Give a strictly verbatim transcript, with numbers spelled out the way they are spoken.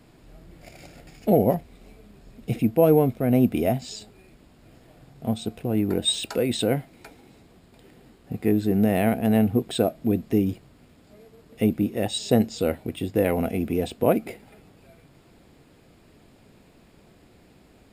Or, if you buy one for an A B S, I'll supply you with a spacer that goes in there and then hooks up with the A B S sensor, which is there on an A B S bike.